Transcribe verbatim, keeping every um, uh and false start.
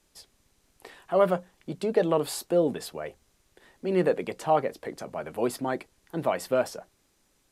However, you do get a lot of spill this way, meaning that the guitar gets picked up by the voice mic and vice versa.